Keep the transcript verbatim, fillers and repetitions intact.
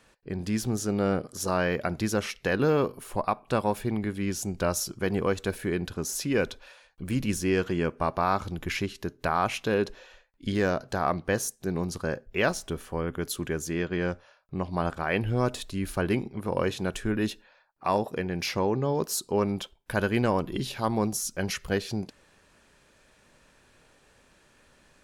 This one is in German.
In diesem Sinne sei an dieser Stelle vorab darauf hingewiesen, dass, wenn ihr euch dafür interessiert, wie die Serie Barbarengeschichte darstellt, ihr da am besten in unsere erste Folge zu der Serie nochmal reinhört. Die verlinken wir euch natürlich auch in den Shownotes und Katharina und ich haben uns entsprechend